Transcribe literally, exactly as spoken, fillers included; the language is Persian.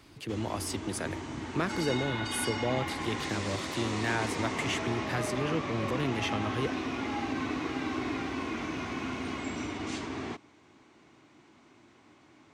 که به ما آسیب میزنه. مغزمون ثبات، یکنواختی، نظم و پیشبینی پذیری رو به عنوان نشانه‌های